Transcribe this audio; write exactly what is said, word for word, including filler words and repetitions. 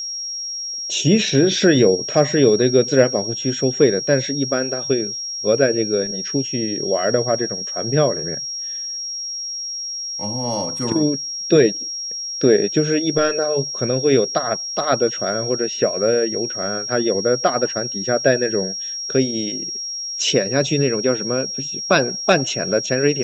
其实是有，它是有这个自然保护区收费的，但是一般它会合在这个你出去玩儿的话，这种船票里面。哦，就是对对，就是一般它可能会有大大的船或者小的游船，它有的大的船底下带那种可以潜下去那种叫什么半半潜的潜水艇。